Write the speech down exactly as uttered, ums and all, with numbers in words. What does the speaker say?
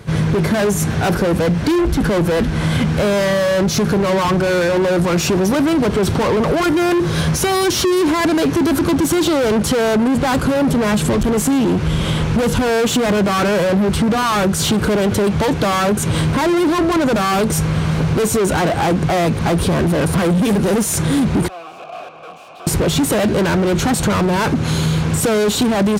because of COVID, due to COVID, and she could no longer live where she was living, which was Portland, Oregon, so she had to make the difficult decision to move back home to Nashville, Tennessee. With her, she had her daughter and her two dogs. She couldn't take both dogs, had to leave home one of the dogs. This is, I, I, I, I can't verify any of this, because that's what she said, and I'm going to trust her on that. So she had these